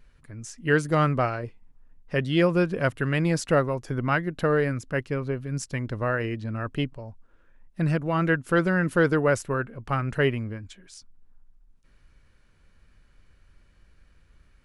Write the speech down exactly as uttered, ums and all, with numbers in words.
years gone by, had yielded, after many a struggle, to the migratory and speculative instinct of our age and our people, and had wandered further and further westward upon trading ventures.